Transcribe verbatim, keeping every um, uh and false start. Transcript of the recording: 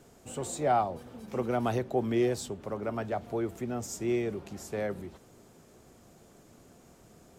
social, programa Recomeço, programa de apoio financeiro que serve